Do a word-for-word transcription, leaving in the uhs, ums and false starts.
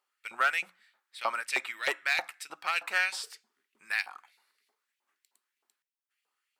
been running, so I'm going to take you right back to the podcast now.